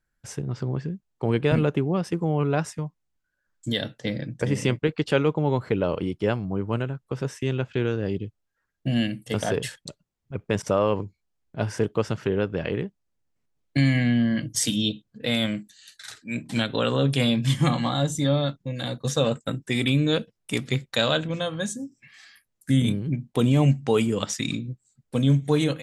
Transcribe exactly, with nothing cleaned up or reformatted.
Sí, no sé cómo dice. Como que quedan Mm, latiguados así como lacio. ya, te, Casi te, siempre hay que echarlo como congelado y quedan muy buenas las cosas así en la freidora de aire. mm, te No sé, cacho. ¿he pensado hacer cosas en freidoras de aire? Mm, sí, em, m- me acuerdo que mi mamá hacía una cosa bastante gringa que pescaba algunas veces y Mm. ponía un pollo así, ponía un pollo